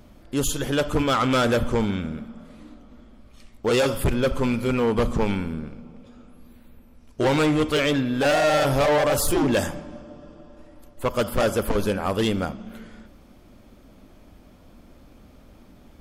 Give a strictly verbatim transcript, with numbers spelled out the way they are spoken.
يصلح لكم أعمالكم ويغفر لكم ذنوبكم، ومن يطع الله ورسوله فقد فاز فوزا عظيما.